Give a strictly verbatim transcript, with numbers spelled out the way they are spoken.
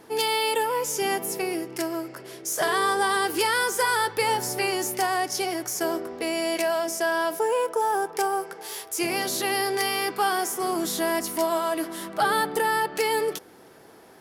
Нейросеть цветок, соловья запев, свисточек, сок, березовый глоток, тишины послушать волю по тропинке.